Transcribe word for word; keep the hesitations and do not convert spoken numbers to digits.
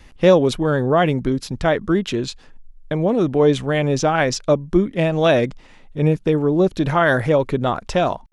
Hale was wearing riding boots and tight breeches, and one of the boys ran his eyes up boot and leg, and if they were lifted higher Hale could not tell.